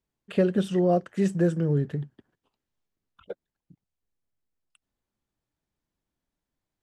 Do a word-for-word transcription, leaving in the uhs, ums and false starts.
खेल की शुरुआत किस देश में हुई थी?